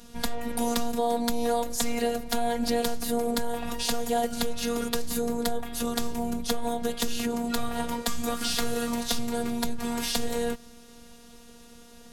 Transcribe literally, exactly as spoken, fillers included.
برو با میام زیر پنجرتونم، شاید یه جور بتونم تو رو اونجا بکشونم. نقشه میچینم یه گوشه